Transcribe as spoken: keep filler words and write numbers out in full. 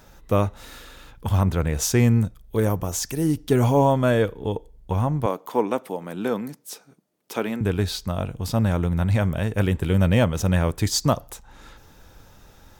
och han drar ner sin och jag bara skriker och har mig och, och han bara kollar på mig lugnt, tar in det, lyssnar och sen när jag lugnar ner mig, eller inte lugnar ner mig, sen när jag har tystnat